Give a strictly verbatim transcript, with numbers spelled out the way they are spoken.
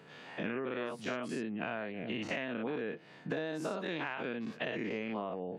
and everybody else jumps in uh, hand with it, then something happened at game level.